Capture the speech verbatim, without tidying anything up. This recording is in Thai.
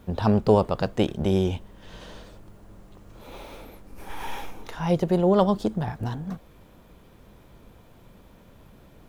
ทำตัวปกติดีใครจะไปรู้เราเขาคิดแบบนั้น